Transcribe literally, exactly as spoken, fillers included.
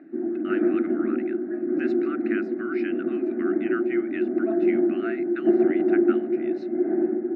I'm Vago Moradian. This podcast version of our interview is brought to you by L three Technologies.